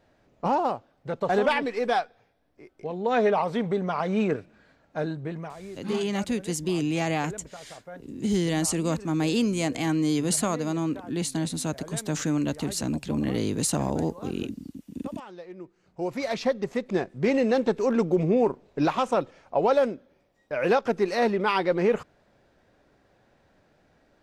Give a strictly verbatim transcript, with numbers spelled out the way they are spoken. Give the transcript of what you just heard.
اه ده تصرف. انا بعمل ايه بقى؟ والله العظيم بالمعايير. Det är naturligtvis billigare att hyra en surrogatmamma i Indien än i U S A. Det var någon lyssnare som sa att det kostar sjuhundratusen kronor i U S A. Och طبعا لانه هو في اشد فتنه بين ان انت تقول للجمهور اللي حصل. اولا علاقه الاهلي مع جماهير